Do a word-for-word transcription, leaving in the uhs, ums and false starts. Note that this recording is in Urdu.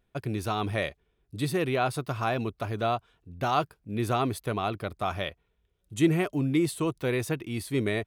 ایک نظام ہے جسے ریاستہائے متحدہ ڈاک نظام استعمال کرتا ہے، جنہیں انیس سو ترسٹھ عیسوی میں